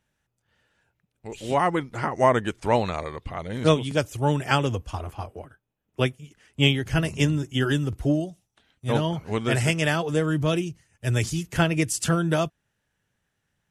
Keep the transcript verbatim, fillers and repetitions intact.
Why would hot water get thrown out of the pot? No, you got thrown out of the pot of hot water. Like, you know, you're kind of in the, you're in the pool, you no, know, well, and hanging out with everybody, and the heat kind of gets turned up.